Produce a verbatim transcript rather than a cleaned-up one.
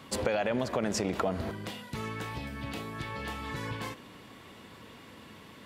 Nos pegaremos con el silicón.